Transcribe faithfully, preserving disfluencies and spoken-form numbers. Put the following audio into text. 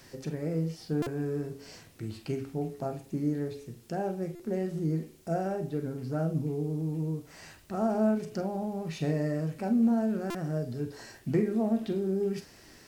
Puisqu'il faut partir, c'est avec plaisir, adieu nos amours. Partons, chers camarades, buvons tous.